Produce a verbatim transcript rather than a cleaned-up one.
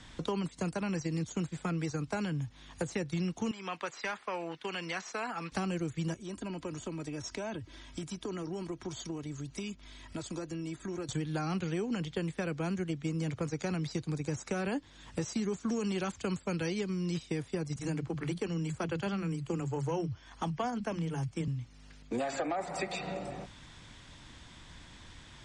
atao amin'ny fitantanana izay nintsoiny fifanomezan-tanana tsy adino koa ny mampatsiafa ao taona ny asa amin'ny tana ireo vina entina mampandroso Madagasikara ity taona roa amby roapolo sy roa arivo ity nasongadin'ny Flora Joella Andry ireo nandritra ny fiarabandro lehibe ny androm-panjakana misy eto Madagasikara sy ireo filohan'ny rafitra mifandray amin'ny fiadidian'ny Repoblika noho ny fahatratrarana ny taona vaovao ampahany tamin'ny lahateniny. Niasa mafy tsika.